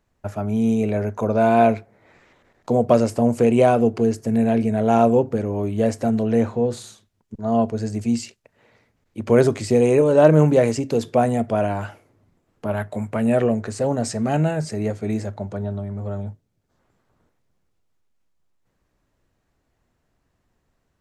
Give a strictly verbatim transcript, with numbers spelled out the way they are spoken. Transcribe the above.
la familia, recordar cómo pasa hasta un feriado, puedes tener a alguien al lado, pero ya estando lejos, no, pues es difícil. Y por eso quisiera ir, o darme un viajecito a España para, para acompañarlo, aunque sea una semana, sería feliz acompañando a mi mejor amigo.